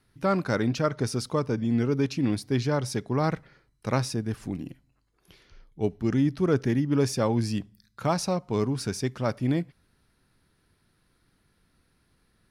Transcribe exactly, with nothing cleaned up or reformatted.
titan care încearcă să scoată din rădăcini un stejar secular trase de funie. O pârâitură teribilă se auzi. Casa păru să se clatine